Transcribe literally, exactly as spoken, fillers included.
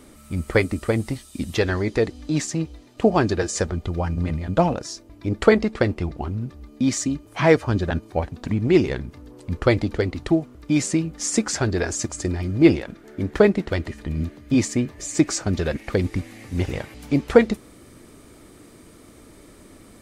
In twenty twenty, it generated easy two hundred seventy-one million dollars. In twenty twenty-one, easy five hundred forty-three million dollars. In twenty twenty-two, easy six hundred sixty-nine million dollars. In twenty twenty-three, easy six hundred twenty million dollars. In twenty